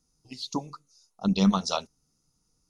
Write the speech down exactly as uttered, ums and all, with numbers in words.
Richtung, an der man sein